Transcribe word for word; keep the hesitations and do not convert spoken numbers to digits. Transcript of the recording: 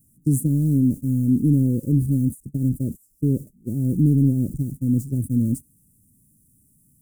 design, um, you know, enhanced benefits through our Maven Wallet platform, which is our finance